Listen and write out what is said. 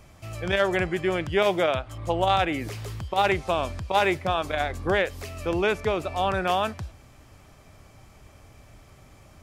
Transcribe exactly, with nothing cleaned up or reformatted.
In there, we're gonna be doing yoga, Pilates, body pump, body combat, grit. The list goes on and on.